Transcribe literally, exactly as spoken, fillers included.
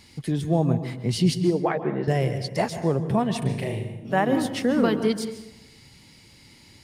to this woman, and she's still wiping his ass. That's where the punishment came. That is true. But did you...